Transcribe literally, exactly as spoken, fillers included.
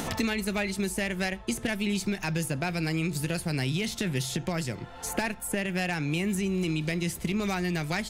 Optymalizowaliśmy serwer i sprawiliśmy, aby zabawa na nim wzrosła na jeszcze wyższy poziom. Start serwera między innymi będzie streamowany na właśnie